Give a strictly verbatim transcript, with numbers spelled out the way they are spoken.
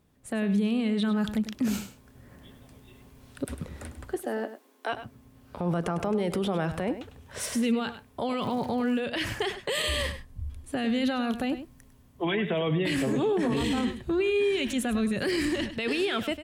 Ça va bien, Jean-Martin? Pourquoi ça... Ah. On va t'entendre bientôt, Jean-Martin. Excusez-moi, on, on, on l'a. Ça va bien, Jean-Martin? Oui, ça va bien. Ça va bien. Oui, OK, ça fonctionne. Ben oui, en fait,